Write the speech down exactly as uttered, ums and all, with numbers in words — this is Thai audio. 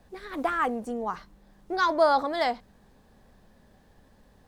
หน้าด้านจริงๆว่ะมึงเอาเบอร์เขาไม่เลย